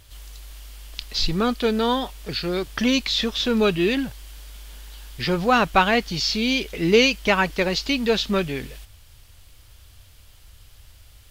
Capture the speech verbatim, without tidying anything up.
Si maintenant je clique sur ce module, je vois apparaître ici les caractéristiques de ce module.